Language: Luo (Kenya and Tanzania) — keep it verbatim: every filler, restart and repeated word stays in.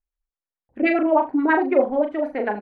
Riwruok mar johocho oselando